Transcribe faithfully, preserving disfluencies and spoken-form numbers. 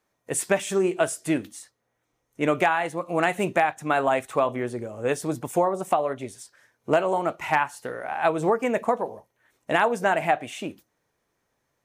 especially us dudes. You know, guys, when I think back to my life twelve years ago, this was before I was a follower of Jesus, let alone a pastor. I was working in the corporate world, and I was not a happy sheep.